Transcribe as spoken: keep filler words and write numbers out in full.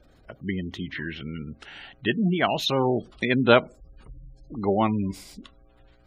being teachers. And didn't he also end up going